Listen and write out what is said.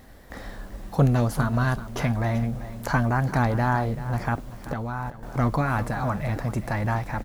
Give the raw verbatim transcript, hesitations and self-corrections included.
คนเราสามารถแข็งแรงทางร่างกายได้นะครับแต่ว่าเราก็อาจจะอ่อนแอทางจิตใจได้ครับ